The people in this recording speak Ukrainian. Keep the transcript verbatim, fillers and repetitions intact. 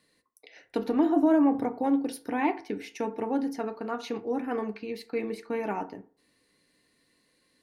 Тобто ми говоримо про конкурс проєктів, що проводиться виконавчим органом Київської міської ради.